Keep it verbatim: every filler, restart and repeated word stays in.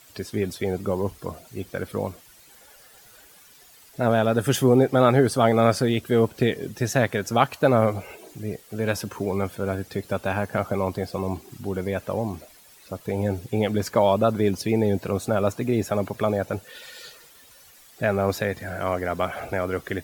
tills vildsvinet gav upp och gick därifrån. När han väl hade försvunnit mellan husvagnarna så gick vi upp till, till säkerhetsvakterna vid, vid receptionen för att vi tyckte att det här kanske är någonting som de borde veta om. Så att ingen, ingen blir skadad. Vildsvin är ju inte de snällaste grisarna på planeten. Det enda de säger till ja grabbar, när jag har druckit lite